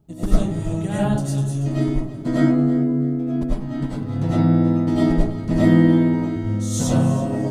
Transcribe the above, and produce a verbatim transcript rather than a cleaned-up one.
You got to do